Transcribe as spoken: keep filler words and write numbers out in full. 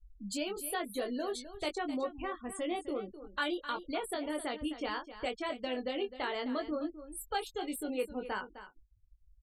जेम्सचा जल्लोष त्याच्या मोठ्या हसण्यातून आणि आपल्या संघासाठीच्या त्याच्या दणदणीत टाळ्यांमधून स्पष्ट दिसून येत होता.